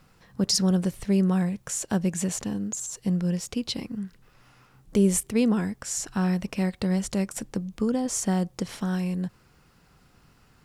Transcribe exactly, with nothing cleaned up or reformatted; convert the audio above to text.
which is one of the three marks of existence in Buddhist teaching. These three marks are the characteristics that the Buddha said define